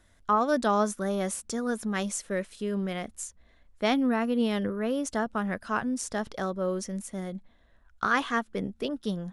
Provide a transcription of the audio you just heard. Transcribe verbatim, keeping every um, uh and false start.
All the dolls lay as still as mice for a few minutes. Then Raggedy Ann raised up on her cotton-stuffed elbows and said, "I have been thinking.